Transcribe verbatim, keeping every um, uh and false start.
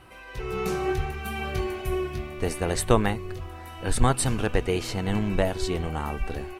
Des de l'estómac, els mots se'm repeteixen en un vers i en un altre.